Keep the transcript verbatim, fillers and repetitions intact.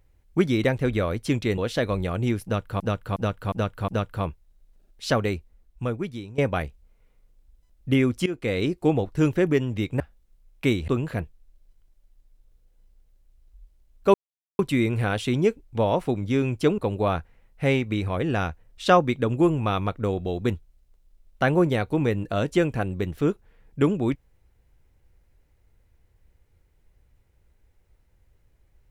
Quý vị đang theo dõi chương trình của Sài Gòn Nhỏ News chấm com chấm com chấm com chấm com chấm com. Sau đây, mời quý vị nghe bài Điều chưa kể của một thương phế binh Việt Nam, Kỳ Tuấn Khanh. Câu chuyện hạ sĩ Nhất Võ Phùng Dương chống Cộng Hòa hay bị hỏi là sao biệt động quân mà mặc đồ bộ binh. Tại ngôi nhà của mình ở Trân Thành, Bình Phước, đúng buổi